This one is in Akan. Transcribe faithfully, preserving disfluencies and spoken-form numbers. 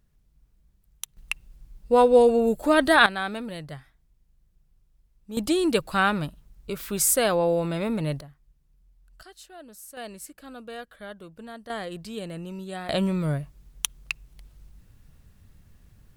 Wɔwɔ wukuada anaa memeneda. Me din de Kwame, efiri sɛ wɔwɔ me memeneda. Ka kyerɛ no sɛ ne sika no bɛyɛ krado benada a edi yɛ n'anim ya anwummere.